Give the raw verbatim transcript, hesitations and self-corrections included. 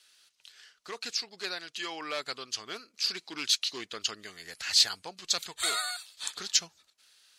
그렇게 출구 계단을 뛰어 올라가던 저는 출입구를 지키고 있던 전경에게 다시 한번 붙잡혔고 그렇죠.